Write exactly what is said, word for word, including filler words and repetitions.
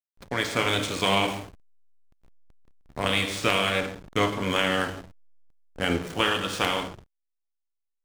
twenty-seven inches off on each side, go from there and flare this out